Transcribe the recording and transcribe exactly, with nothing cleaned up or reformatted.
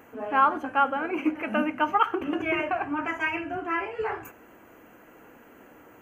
तो चका दो कटा से कपड़ा मोटरसाइकिल तो उठा रही ना